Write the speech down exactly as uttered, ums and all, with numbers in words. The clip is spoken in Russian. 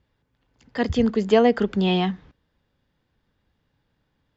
картинку сделай крупнее